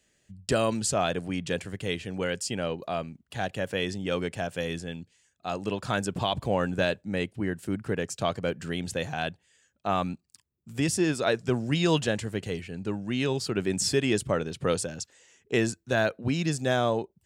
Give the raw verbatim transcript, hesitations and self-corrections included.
dumb side of weed gentrification, where it's, you know, um, cat cafes and yoga cafes and uh, little kinds of popcorn that make weird food critics talk about dreams they had. Um, this is uh, the real gentrification, the real sort of insidious part of this process is that weed is now